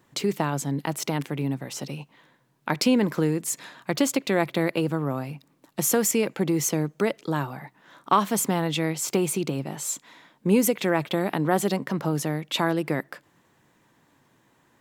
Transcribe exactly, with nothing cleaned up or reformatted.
two thousand at Stanford University. Our team includes Artistic Director Ava Roy, Associate Producer Britt Lauer, Office Manager Stacy Davis, Music Director and Resident Composer Charlie Girk,